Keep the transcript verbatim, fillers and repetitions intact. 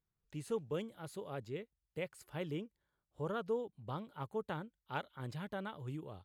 ᱛᱤᱥᱦᱚᱸ ᱵᱟᱹᱧ ᱟᱥᱚᱜᱼᱟ ᱡᱮ ᱴᱮᱹᱠᱥ ᱯᱷᱟᱭᱞᱤᱝ ᱦᱚᱨᱟ ᱫᱚ ᱵᱟᱝ ᱟᱠᱚᱴᱟᱱ ᱟᱨ ᱟᱡᱷᱟᱴ ᱟᱱᱟᱜ ᱦᱩᱭᱩᱜᱼᱟ ᱾